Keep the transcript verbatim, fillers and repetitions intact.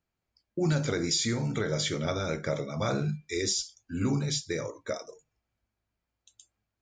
Una tradición relacionada al carnaval es Lunes de Ahorcado.